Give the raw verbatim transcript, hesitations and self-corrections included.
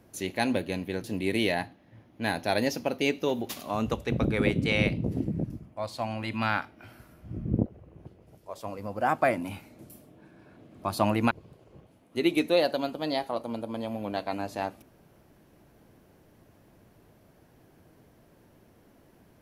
bersihkan bagian filter sendiri ya. Nah, caranya seperti itu untuk tipe G W C nol lima nol lima berapa ini? nol lima. Jadi gitu ya teman-teman ya, kalau teman-teman yang menggunakan nasihat